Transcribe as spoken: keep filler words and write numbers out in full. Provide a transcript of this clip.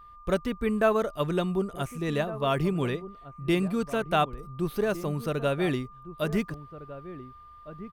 प्रतिपिंडावर अवलंबून असलेल्या वाढीमुळे डेंग्यूचा ताप दुसऱ्या संसर्गावेळी अधिक